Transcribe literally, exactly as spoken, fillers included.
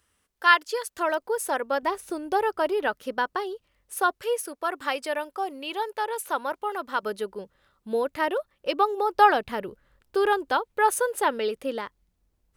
କାର୍ଯ୍ୟସ୍ଥଳକୁ ସର୍ବଦା ସୁନ୍ଦର କରି ରଖିବା ପାଇଁ ସଫେଇ ସୁପରଭାଇଜରଙ୍କ ନିରନ୍ତର ସମର୍ପଣ ଭାବ ଯୋଗୁଁ ମୋ'ଠାରୁ ଏବଂ ମୋ ଦଳଠାରୁ ତୁରନ୍ତ ପ୍ରଶଂସା ମିଳିଥିଲା।